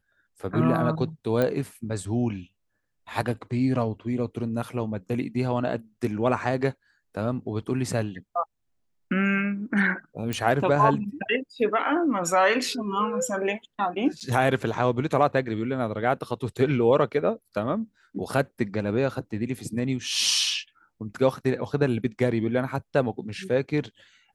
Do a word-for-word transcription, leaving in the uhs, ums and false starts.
فبيقول لي انا اه. كنت واقف مذهول، حاجه كبيره وطويله وطول النخله ومدالي ايديها وانا قد ال- ولا حاجه. تمام، وبتقول لي سلم. امم. انا مش عارف طب بقى هو هل ما دي- زعلش بقى، ما زعلش ان هو ما سلمش عليه؟ مش عارف الحوا. بيقول لي طلعت اجري، بيقول لي انا رجعت خطوتين لورا كده تمام، وخدت الجلابيه، خدت ديلي في اسناني وش، قمت جاي واخد واخدها للبيت جري. بيقول لي انا حتى ما كنت- مش فاكر